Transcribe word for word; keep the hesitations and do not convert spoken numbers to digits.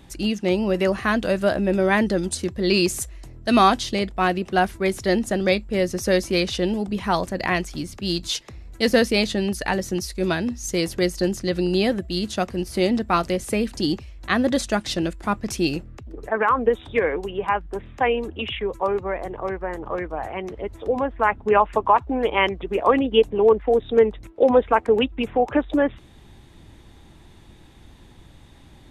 evening, where they'll hand over a memorandum to police. The march, led by the Bluff Residents and Ratepayers Association, will be held at Antes Beach. The association's Alison Skuman says residents living near the beach are concerned about their safety and the destruction of property. Around this year, we have the same issue over and over and over, and it's almost like we are forgotten, and we only get law enforcement almost like a week before Christmas.